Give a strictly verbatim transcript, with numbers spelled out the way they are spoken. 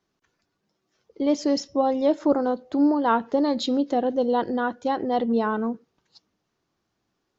Le sue spoglie furono tumulate nel cimitero della Natia Nerviano.